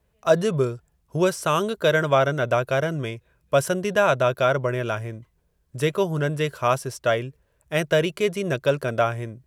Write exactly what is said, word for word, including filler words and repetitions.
अॼु बि हूअ सांग करण वारनि अदाकारनि में पसंदीदा अदाकार बणियल आहिनि जेको हुननि जे ख़ासि स्टाइल ऐं तरीक़े जी नक़ल कंदा आहिनि।